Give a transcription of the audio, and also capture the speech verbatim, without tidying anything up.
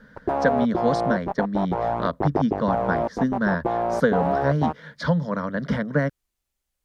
จะมีโฮสต์ใหม่จะมีพิธีกรใหม่ซึ่งมาเสริมให้ช่องของเรานั้นแข็งแรง